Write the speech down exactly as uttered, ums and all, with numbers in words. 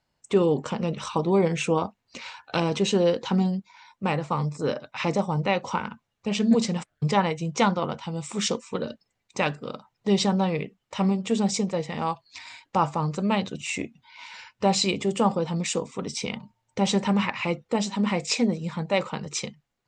就看感觉好多人说，呃，就是他们买的房子还在还贷款，但是目前的房价呢已经降到了他们付首付的价格，就相当于他们就算现在想要把房子卖出去，但是也就赚回他们首付的钱，但是他们还还但是他们还欠着银行贷款的钱。